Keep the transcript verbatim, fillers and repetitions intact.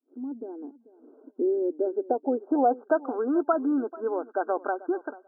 чемодана. «Э, даже такой силач, как вы, не поднимет его», — сказал профессор